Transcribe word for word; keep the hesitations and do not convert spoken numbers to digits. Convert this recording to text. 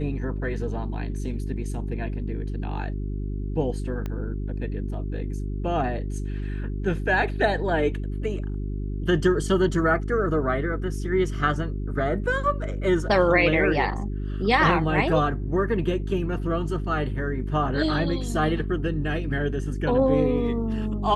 singing her praises online seems to be something I can do to not bolster her opinions on things. But the fact that like the the so the director or the writer of this series hasn't read them is the writer, yeah. Yeah, oh my right? god, we're gonna get Game of Thrones-ified Harry Potter. I'm excited for the nightmare this is gonna oh. be.